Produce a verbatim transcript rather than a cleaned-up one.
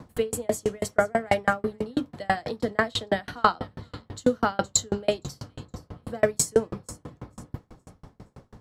facing a serious problem right now. We need the international hub to have to meet very soon.